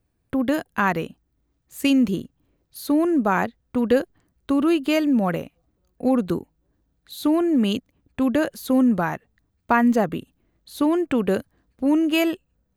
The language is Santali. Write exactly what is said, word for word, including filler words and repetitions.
ᱴᱩᱰᱟᱹᱜ ᱟᱨᱮ, ᱥᱤᱱᱫᱷᱤ ᱥᱩᱱ ᱵᱟᱨ ᱴᱩᱰᱟᱹᱜ ᱛᱩᱨᱩᱭᱜᱮᱞ ᱢᱚᱲᱮ, ᱩᱨᱫᱩ ᱥᱩᱱ ᱢᱤᱛ ᱴᱩᱰᱟᱹᱜ ᱥᱩᱱ ᱵᱟᱨ, ᱯᱟᱧᱡᱟᱵᱤ ᱥᱩᱱ ᱴᱩᱰᱟᱹᱜ ᱯᱩᱱᱜᱮᱞ